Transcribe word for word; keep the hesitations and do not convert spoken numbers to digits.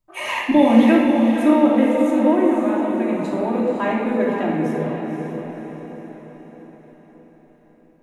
もう二度そう、で、すごいのが、その時にちょうど台風が来たんですよ。